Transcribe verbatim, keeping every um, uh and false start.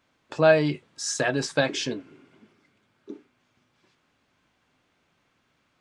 Play Satisfaction.